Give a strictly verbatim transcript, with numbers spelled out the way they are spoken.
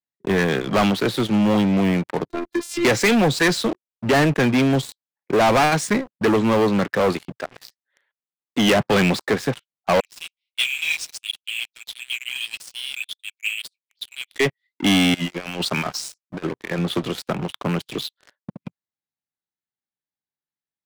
Eh, vamos, eso es muy, muy importante. Si hacemos eso, ya entendimos la base de los nuevos mercados digitales. Y ya podemos crecer. Ahora sí. Y llegamos a más de lo que nosotros estamos con nuestros